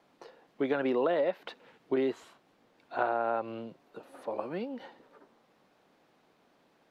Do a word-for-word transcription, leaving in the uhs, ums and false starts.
we're going to be left with um, the following.